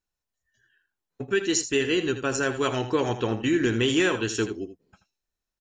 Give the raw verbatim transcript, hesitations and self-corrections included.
On peut espérer ne pas avoir encore entendu le meilleur de ce groupe.